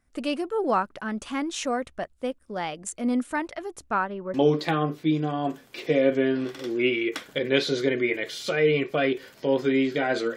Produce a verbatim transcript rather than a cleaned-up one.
The Gigaboo walked on ten short but thick legs, and in front of its body were Motown phenom Kevin Lee. And this is going to be an exciting fight. Both of these guys are